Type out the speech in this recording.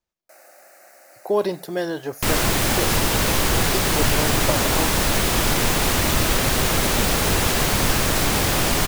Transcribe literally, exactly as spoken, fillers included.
According to manager Frank Smith, it was owned by Alton.